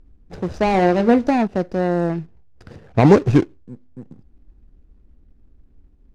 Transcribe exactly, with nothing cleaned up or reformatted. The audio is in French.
Je trouve ça euh, révoltant en fait. Euh... Alors moi, je...